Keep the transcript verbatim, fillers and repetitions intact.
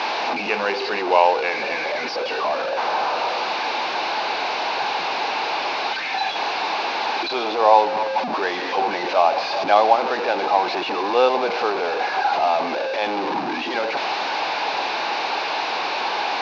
he can race pretty well in, in, in such a car. So those are all great opening thoughts. Now I want to break down the conversation a little bit further, um, and you know.